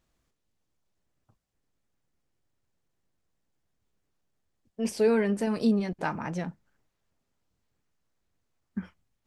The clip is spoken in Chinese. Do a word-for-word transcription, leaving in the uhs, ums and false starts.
所有人在用意念打麻将。